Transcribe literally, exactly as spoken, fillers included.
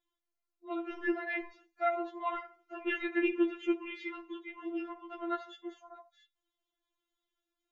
També requerim protecció policial continua i la condemna a les persones.